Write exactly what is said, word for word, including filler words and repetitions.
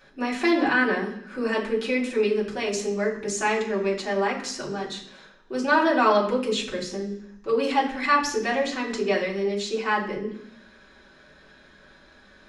My friend Anna, who had procured for me the place and work beside her which I liked so much, was not at all a bookish person, but we had perhaps a better time together than if she had been.